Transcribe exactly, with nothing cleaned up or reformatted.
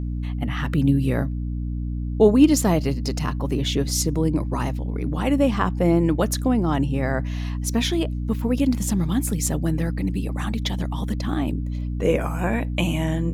and a Happy New Year. Well, we decided to tackle the issue of sibling rivalry. Why do they happen? What's going on here? Especially before we get into the summer months, Lisa, when they're going to be around each other all the time. They are, and